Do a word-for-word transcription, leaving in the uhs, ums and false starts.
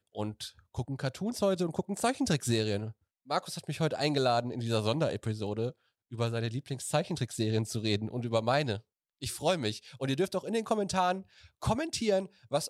und gucken Cartoons heute und gucken Zeichentrickserien. Markus hat mich heute eingeladen, in dieser Sonderepisode über seine Lieblingszeichentrickserien zu reden und über meine. Ich freue mich. Und ihr dürft auch in den Kommentaren kommentieren, was